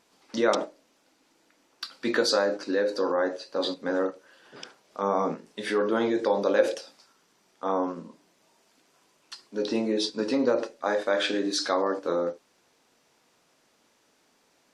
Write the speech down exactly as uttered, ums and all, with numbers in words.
yeah, pick a side, left or right, doesn't matter. Um, if you're doing it on the left, um, the thing is, the thing that I've actually discovered uh,